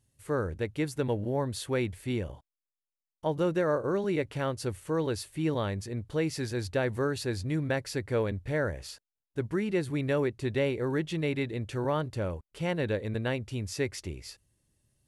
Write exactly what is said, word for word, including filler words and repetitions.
fur that gives them a warm suede feel. Although there are early accounts of furless felines in places as diverse as New Mexico and Paris, the breed as we know it today originated in Toronto, Canada in the nineteen sixties.